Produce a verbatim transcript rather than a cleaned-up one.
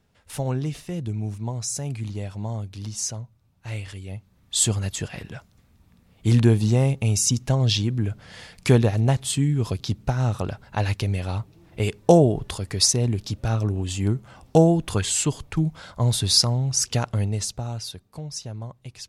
font l'effet de mouvements singulièrement glissants, aériens, surnaturels. Il devient ainsi tangible que la nature qui parle à la caméra est autre que celle qui parle aux yeux, autre surtout en ce sens qu'à un espace consciemment exploré.